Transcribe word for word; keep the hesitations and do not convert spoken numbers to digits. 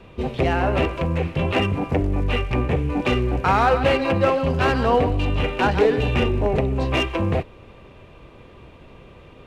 chiaro. I'll lay you down a note, I help you out.